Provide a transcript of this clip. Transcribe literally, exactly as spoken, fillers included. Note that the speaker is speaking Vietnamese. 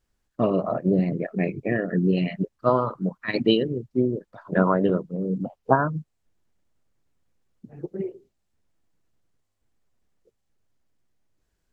Ờ, ở nhà dạo này cái ở nhà được có một hai tiếng thôi chứ toàn ra ngoài đường thì mệt lắm.